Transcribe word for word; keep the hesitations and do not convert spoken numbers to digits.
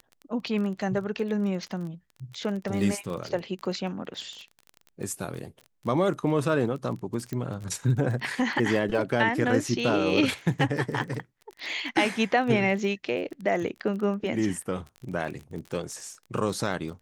Ok, me encanta porque los míos también son también medio Listo, dale. nostálgicos y amorosos. Está bien. Vamos a ver cómo sale, ¿no? Tampoco es que más que sea yo acá el Ah, que no, recitador. sí. Aquí también, así que dale, con confianza. Listo, dale. Entonces, Rosario.